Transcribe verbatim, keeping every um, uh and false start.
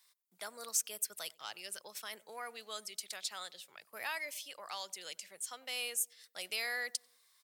dumb little skits with like audios that we'll find, or we will do TikTok challenges for my choreography, or I'll do like different sunbaes. Like they're